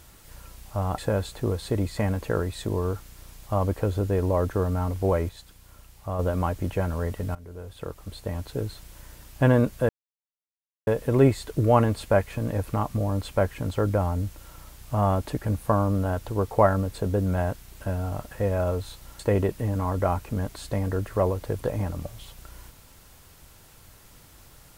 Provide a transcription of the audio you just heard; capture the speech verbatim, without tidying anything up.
uh, access to a city sanitary sewer uh, because of the larger amount of waste uh, that might be generated under those circumstances. And in, uh, at least one inspection, if not more inspections, are done uh, to confirm that the requirements have been met uh, as stated in our document, standards relative to animals.